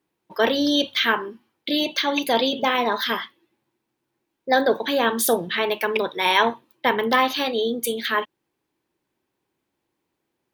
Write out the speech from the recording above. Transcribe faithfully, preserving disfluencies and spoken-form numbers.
ก็รีบทำ รีบเท่าที่จะรีบได้แล้วค่ะ แล้วหนูก็พยายามส่งภายในกำหนดแล้ว แต่มันได้แค่นี้จริง ๆ ค่ะ